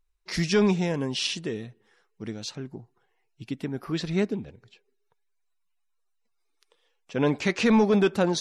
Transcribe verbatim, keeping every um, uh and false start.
규정해야 하는 시대에 우리가 살고 있기 때문에 그것을 해야 된다는 거죠. 저는 캐캐 묵은 듯한